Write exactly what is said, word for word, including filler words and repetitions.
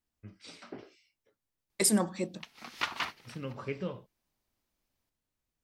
Es un objeto. ¿Es un objeto?